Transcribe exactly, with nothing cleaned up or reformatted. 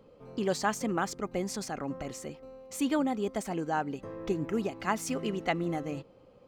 y los hace más propensos a romperse. Siga una dieta saludable que incluya calcio y vitamina D.